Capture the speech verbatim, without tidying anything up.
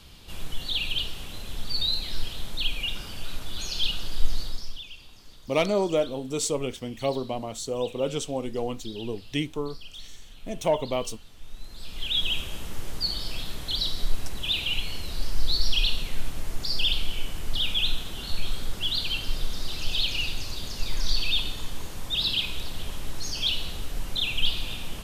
But I know that this subject's been covered by myself, but I just wanted to go into it a little deeper and talk about some.